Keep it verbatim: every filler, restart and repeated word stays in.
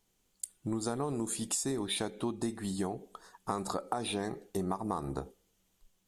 Nous allons nous fixer au château d'Aiguillon, entre Agen et Marmande.